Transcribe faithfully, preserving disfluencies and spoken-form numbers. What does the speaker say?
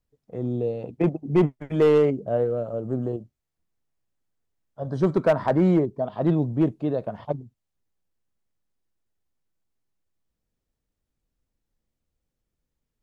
البيب بيب بلاي، ايوه البيب بلاي. انت شفته كان حديد، كان حديد وكبير كده، كان حجم.